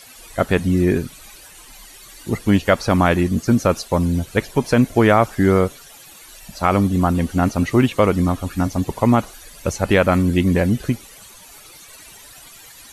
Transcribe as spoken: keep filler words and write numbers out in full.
gab ja die, ursprünglich gab es ja mal den Zinssatz von sechs Prozent pro Jahr für Zahlungen, die man dem Finanzamt schuldig war oder die man vom Finanzamt bekommen hat. Das hat ja dann wegen der Niedrig